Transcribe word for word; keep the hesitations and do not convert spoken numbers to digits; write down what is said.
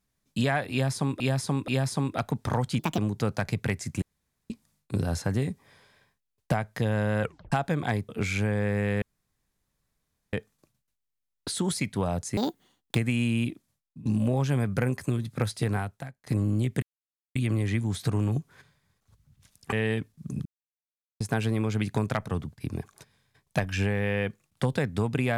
Ja, ja, som, ja, som, ja som ako proti takémuto také precitlivé v zásade. Tak e, chápem aj, že sú situácie, kedy môžeme brnknúť proste na tak nepríjemne živú strunu, že snaženie môže byť kontraproduktívne. Takže toto je dobrý